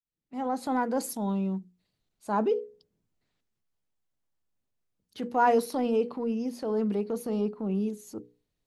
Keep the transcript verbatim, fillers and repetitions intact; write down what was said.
relacionado a sonho, sabe? Tipo, ah, eu sonhei com isso, eu lembrei que eu sonhei com isso.